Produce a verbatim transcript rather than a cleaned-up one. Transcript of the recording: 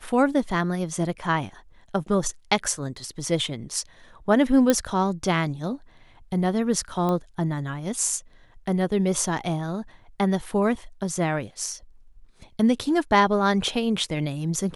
four of the family of Zedekiah, of most excellent dispositions, one of whom was called Daniel, another was called Ananias, another Misael, and the fourth Azarias. And the king of Babylon changed their names and